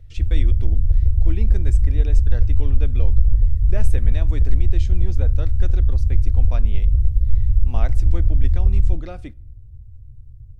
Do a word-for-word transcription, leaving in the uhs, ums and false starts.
și pe YouTube, cu link în descriere spre articolul de blog. De asemenea, voi trimite și un newsletter către prospecții companiei. Marți, voi publica un infografic